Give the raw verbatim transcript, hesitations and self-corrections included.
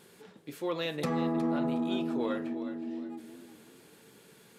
before landing on the E chord.